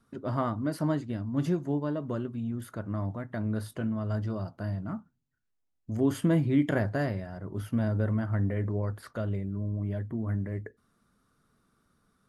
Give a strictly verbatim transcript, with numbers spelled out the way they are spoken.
हाँ मैं समझ गया, मुझे वो वाला बल्ब यूज करना होगा, टंगस्टन वाला जो आता है ना। वो उसमें हीट रहता है यार, उसमें अगर मैं हंड्रेड वॉट्स का ले लूँ या टू हंड्रेड।